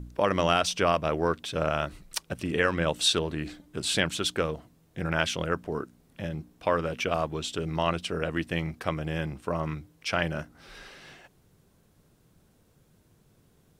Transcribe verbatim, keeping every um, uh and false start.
Part of my last job, I worked uh, at the airmail facility at San Francisco International Airport, and part of that job was to monitor everything coming in from China.